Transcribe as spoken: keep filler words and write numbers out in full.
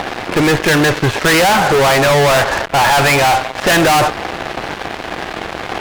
to Mister and Missus Freya, who I know are uh, having a send-off